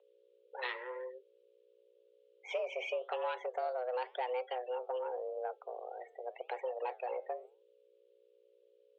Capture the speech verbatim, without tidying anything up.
Ah, sí, sí, sí, como hacen todos los demás planetas, ¿no? Como lo, este, lo que pasa en los demás planetas.